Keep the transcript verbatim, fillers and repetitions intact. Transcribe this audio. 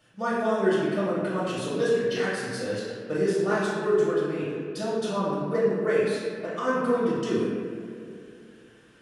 My father has become unconscious, so Mister Jackson says, but his last words were to me, tell Tom to win the race, and I'm going to do it.